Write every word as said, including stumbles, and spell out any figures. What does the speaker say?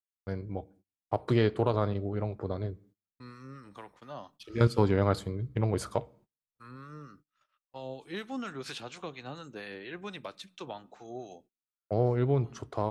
뭐 바쁘게 돌아다니고 이런 것보다는 음, 그렇구나. 쉬면서 여행할 수 있는 이런 거 있을까? 음, 어, 일본을 요새 자주 가긴 하는데, 일본이 맛집도 많고, 어, 일본 어, 좋다.